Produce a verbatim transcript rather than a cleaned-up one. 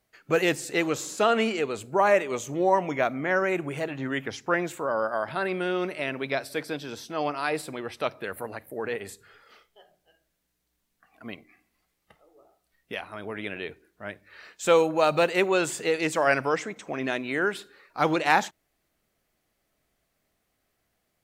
But it's, it was sunny, it was bright, it was warm. We got married. We headed to Eureka Springs for our, our honeymoon, and we got six inches of snow and ice, and we were stuck there for like four days. I mean, yeah, I mean, what are you going to do, right? So, uh, but it was, it, it's our anniversary, twenty-nine years. I would ask